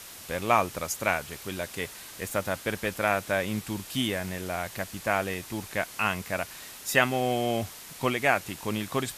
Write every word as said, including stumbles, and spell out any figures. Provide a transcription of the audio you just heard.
per l'altra strage, quella che è stata perpetrata in Turchia, nella capitale turca Ankara. Siamo collegati con il corrispondente